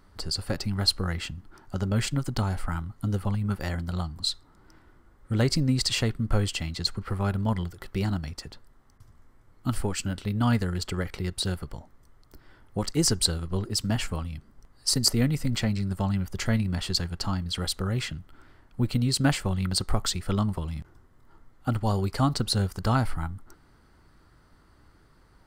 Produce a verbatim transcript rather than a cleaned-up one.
affecting respiration are the motion of the diaphragm and the volume of air in the lungs. Relating these to shape and pose changes would provide a model that could be animated. Unfortunately, neither is directly observable. What is observable is mesh volume. Since the only thing changing the volume of the training meshes over time is respiration, we can use mesh volume as a proxy for lung volume. And while we can't observe the diaphragm,